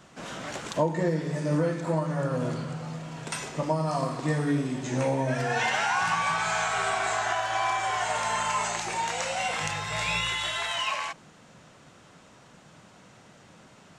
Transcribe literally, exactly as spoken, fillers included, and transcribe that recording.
Okay, in the red corner, come on out, Gary Joy.